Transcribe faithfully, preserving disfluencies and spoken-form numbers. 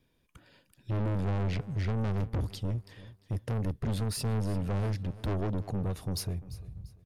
L'élevage Jean-Marie Pourquier est un des plus anciens élevages de taureaux de combat français.